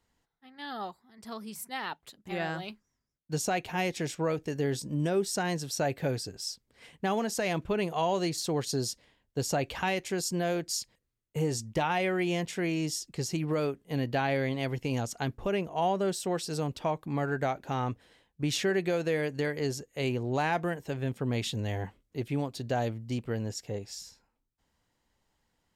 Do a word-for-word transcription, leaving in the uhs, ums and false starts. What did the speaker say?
I know, until he snapped, apparently. Yeah. The psychiatrist wrote that there's no signs of psychosis. Now, I want to say I'm putting all these sources, the psychiatrist's notes, his diary entries, because he wrote in a diary and everything else. I'm putting all those sources on talk murder dot com. Be sure to go there. There is a labyrinth of information there if you want to dive deeper in this case.